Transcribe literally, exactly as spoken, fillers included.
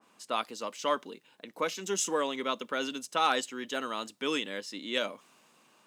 Stock is up sharply, and questions are swirling about the president's ties to Regeneron's billionaire C E O.